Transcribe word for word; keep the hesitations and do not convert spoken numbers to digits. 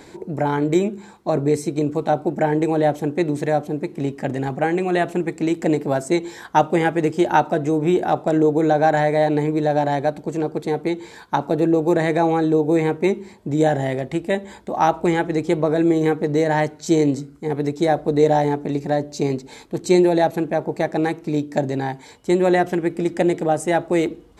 Branding और basic info, तो आपको ब्रांडिंग वाले ऑप्शन पे दूसरे ऑप्शन पे क्लिक कर देना। ब्रांडिंग वाले ऑप्शन पे क्लिक करने के बाद से आपको यहाँ पे देखिए आपका जो भी आपका लोगो लगा रहेगा या नहीं भी लगा रहेगा तो कुछ ना कुछ यहाँ पे आपका जो लोगो रहेगा वहाँ लोगो यहाँ पे दिया रहेगा, ठीक है। तो आपको यहाँ पे देखिए बगल में यहाँ पे दे रहा है चेंज, यहाँ पे देखिए आपको दे रहा है यहाँ पे लिख रहा है चेंज। तो चेंज वाले ऑप्शन पे आपको क्या करना है, क्लिक कर देना है। चेंज वाले ऑप्शन पे क्लिक करने के बाद से आपको